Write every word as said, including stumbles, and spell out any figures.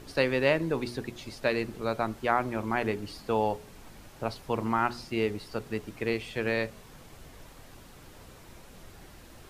stai vedendo, visto che ci stai dentro da tanti anni, ormai l'hai visto trasformarsi, hai visto atleti crescere.